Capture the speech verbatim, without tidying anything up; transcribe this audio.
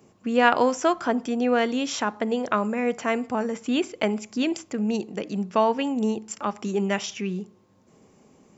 We are also continually sharpening our maritime policies and schemes to meet the evolving needs of the industry.